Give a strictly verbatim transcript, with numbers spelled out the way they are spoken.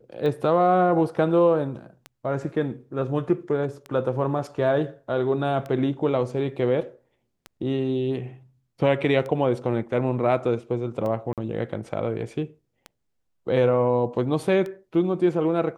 Estaba buscando en, ahora sí que en las múltiples plataformas que hay, alguna película o serie que ver y solo quería como desconectarme un rato después del trabajo, uno llega cansado y así. Pero pues no sé, ¿tú no tienes alguna recomendación?